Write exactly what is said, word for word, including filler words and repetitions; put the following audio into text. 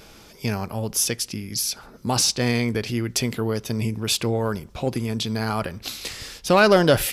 you know, an old sixties Mustang that he would tinker with and he'd restore and he'd pull the engine out. And so I learned a,